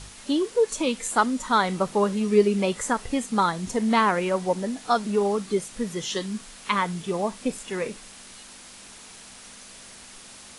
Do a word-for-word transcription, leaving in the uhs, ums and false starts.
He will take some time before he really makes up his mind to marry a woman of your disposition and your history.